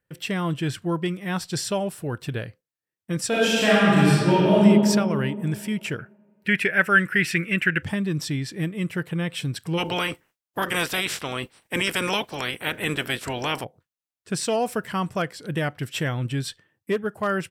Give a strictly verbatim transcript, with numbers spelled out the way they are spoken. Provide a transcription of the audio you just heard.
challenges we're being asked to solve for today, and such challenges will only accelerate in the future due to ever-increasing interdependencies and interconnections globally, organizationally, and even locally at individual level. To solve for complex adaptive challenges, it requires